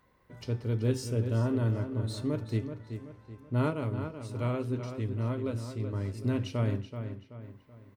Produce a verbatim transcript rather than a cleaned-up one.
četrdeset dana nakon smrti, naravno s različitim naglascima i značajem,